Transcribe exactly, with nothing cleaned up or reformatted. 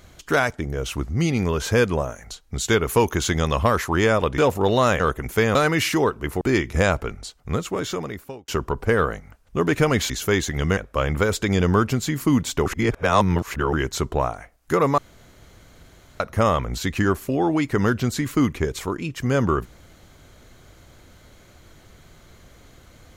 distracting us with meaningless headlines instead of focusing on the harsh reality. Self-reliant American family time is short before big happens, and that's why so many folks are preparing. They're becoming facing a met by investing in emergency food stores. Get immediate supply. Go to my dot com and secure four-week emergency food kits for each member of